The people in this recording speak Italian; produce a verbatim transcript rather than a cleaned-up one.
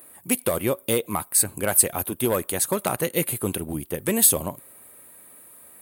Vittorio e Max. Grazie a tutti voi che ascoltate e che contribuite. Ve ne sono